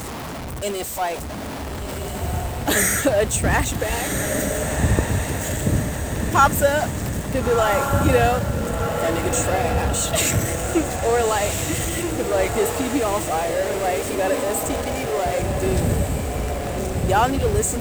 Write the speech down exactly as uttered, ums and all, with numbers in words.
and it's like a trash bag pops up, to be like, you know, that nigga trash. Or like, like his pee pee on fire, like he got an S T D, like, dude, y'all need to listen